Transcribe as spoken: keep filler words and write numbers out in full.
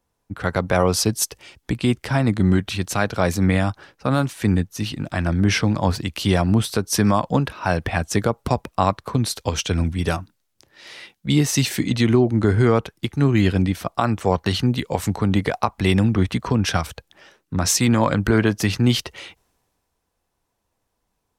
Cracker Barrel sitzt, begeht keine gemütliche Zeitreise mehr, sondern findet sich in einer Mischung aus Ikea-Musterzimmer und halbherziger Pop-Art-Kunstausstellung wieder. Wie es sich für Ideologen gehört, ignorieren die Verantwortlichen die offenkundige Ablehnung durch die Kundschaft. Massino entblödet sich nicht,